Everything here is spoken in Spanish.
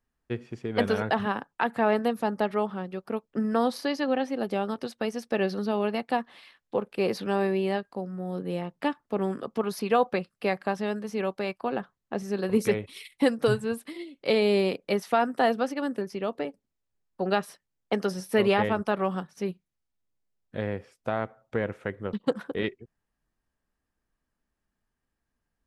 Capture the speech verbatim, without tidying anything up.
Sí, sí, sí, de Entonces, naranja. ajá, acá venden Fanta roja. Yo creo, no estoy segura si la llevan a otros países, pero es un sabor de acá porque es una bebida como de acá, por un, por sirope, que acá se vende sirope de cola, así se les dice. Ok. Entonces, eh, es Fanta, es básicamente el sirope con gas. Entonces sería Ok, Fanta roja, sí. está perfecto. Eh,